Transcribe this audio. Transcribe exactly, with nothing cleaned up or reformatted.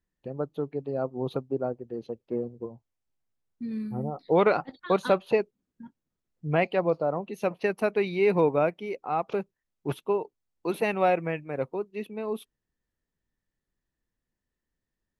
क्या बच्चों के लिए आप वो सब भी ला के दे सकते हो उनको, है हम्म। ना। और अच्छा और आप। सबसे, मैं क्या बता रहा हूँ कि सबसे अच्छा तो ये होगा कि आप उसको उस एनवायरनमेंट में रखो जिसमें उस